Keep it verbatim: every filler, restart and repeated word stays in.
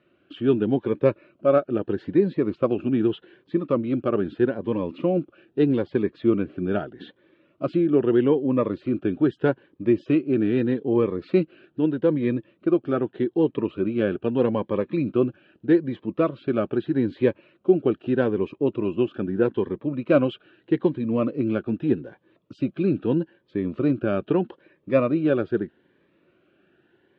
demócrata para la presidencia de Estados Unidos, sino también para vencer a Donald Trump en las elecciones generales. Así lo reveló una reciente encuesta de C N N O R C, donde también quedó claro que otro sería el panorama para Clinton de disputarse la presidencia con cualquiera de los otros dos candidatos republicanos que continúan en la contienda. Si Clinton se enfrenta a Trump, ganaría las elecciones.